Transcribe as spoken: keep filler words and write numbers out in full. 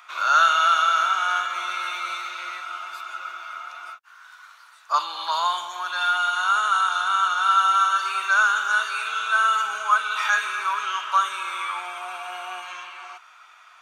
آمين. الله لا إله إلا هو الحي القيوم